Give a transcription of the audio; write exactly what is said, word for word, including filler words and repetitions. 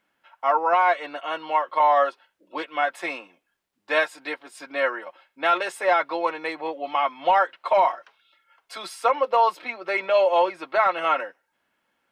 I ride in the unmarked cars with my team. That's a different scenario. Now, let's say I go in the neighborhood with my marked car. To some of those people, they know, oh, he's a bounty hunter.